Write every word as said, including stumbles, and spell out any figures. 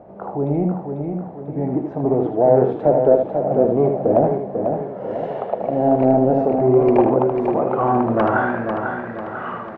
Queen, queen, we're going to get some of those wires tucked up underneath there. And then this will be what's like on the